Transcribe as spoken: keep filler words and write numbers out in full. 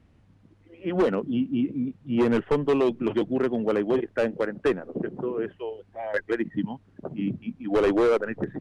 y bueno, y, y, y en el fondo lo, lo que ocurre con Gualeguay está en cuarentena, ¿no es cierto? Eso está clarísimo, y, y, y Gualeguay va a tener que